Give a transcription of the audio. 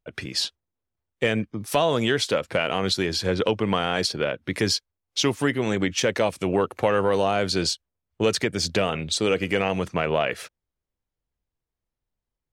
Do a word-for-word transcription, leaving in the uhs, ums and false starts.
at peace. And following your stuff, Pat, honestly, has, has opened my eyes to that, because so frequently we check off the work part of our lives as, let's get this done so that I can get on with my life.